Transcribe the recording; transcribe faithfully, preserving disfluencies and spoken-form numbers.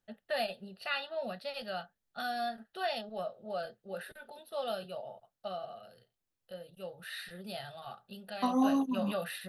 对你乍一问我这个，呃，对我我我是工作了有呃呃有十年了，应该对，有哦，有十。